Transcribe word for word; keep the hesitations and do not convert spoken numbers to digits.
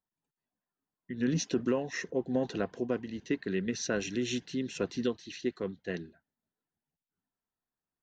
Une liste blanche augmente la probabilité que les messages légitimes soient identifiés comme tels.